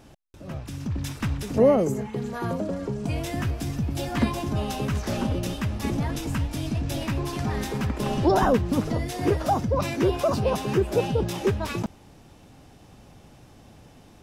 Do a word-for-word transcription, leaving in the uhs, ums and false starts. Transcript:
Whoa. Whoa.